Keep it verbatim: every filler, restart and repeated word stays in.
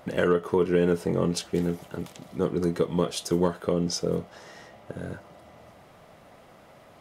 error code or anything on screen. I've, I've not really got much to work on, so uh,